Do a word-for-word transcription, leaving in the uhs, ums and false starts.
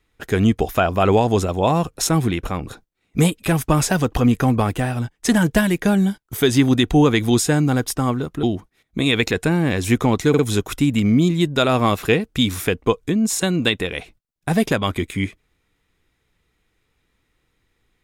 reconnu pour faire valoir vos avoirs sans vous les prendre. Mais quand vous pensez à votre premier compte bancaire, tu sais, dans le temps à l'école, là, vous faisiez vos dépôts avec vos scènes dans la petite enveloppe. Là. Oh. Mais avec le temps, ce vieux compte-là vous a coûté des milliers de dollars en frais, puis vous ne faites pas une scène d'intérêt. Avec la banque Q,